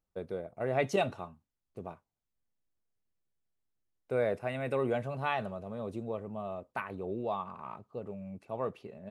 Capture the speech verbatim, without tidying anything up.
对对，而且还健康，对吧？对，它因为都是原生态的嘛，它没有经过什么大油啊，各种调味儿品，